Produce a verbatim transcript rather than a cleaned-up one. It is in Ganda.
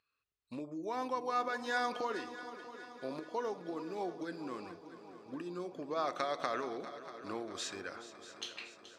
Mu buwangwa bw'Abanyankole, omukolo gwonna ogw'ennono gulina okubaako akalo n'obusera.